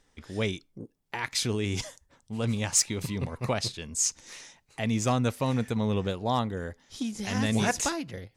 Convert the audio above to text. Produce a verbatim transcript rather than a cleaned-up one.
like, wait, actually, let me ask you a few more questions. And he's on the phone with them a little bit longer. He's and then he's spider.